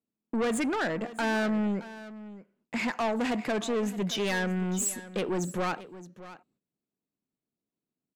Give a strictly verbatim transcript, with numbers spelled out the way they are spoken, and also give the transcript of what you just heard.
was ignored. Um, all the head coaches, the G Ms, it was brought